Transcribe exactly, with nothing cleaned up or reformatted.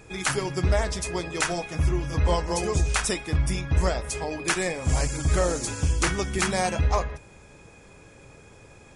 Feel the magic when you're walking through the boroughs. Take a deep breath, hold it in like a girdle. You're looking at her up.